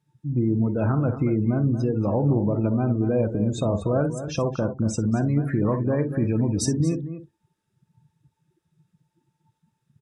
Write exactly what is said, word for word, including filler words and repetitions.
بمداهمة منزل عضو برلمان ولاية نيو ساوث ويلز شوكت مسلماني في روكديل في جنوب سيدني.